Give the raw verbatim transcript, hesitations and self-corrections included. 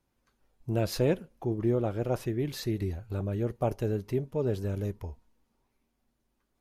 Nasser cubrió la guerra civil siria la mayor parte del tiempo desde Alepo.